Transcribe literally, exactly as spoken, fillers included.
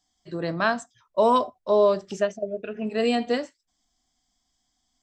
dure más, o, o quizás hay otros ingredientes